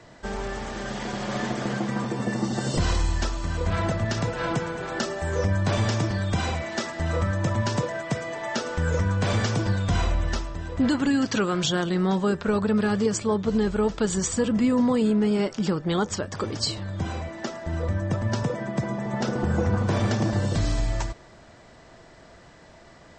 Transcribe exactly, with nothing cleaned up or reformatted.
Dobro jutro vam želim. Ovo je program Radija Slobodna Evropa za Srbiju. Moje ime je Ljudmila Cvetković.